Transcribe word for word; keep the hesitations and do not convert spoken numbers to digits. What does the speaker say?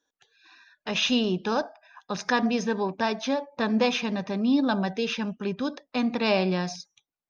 Així i tot, els canvis de voltatge tendeixen a tenir la mateixa amplitud entre elles.